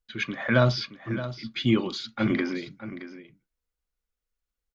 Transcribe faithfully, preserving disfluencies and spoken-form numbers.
zwischen Hellas und Epirus angesehen.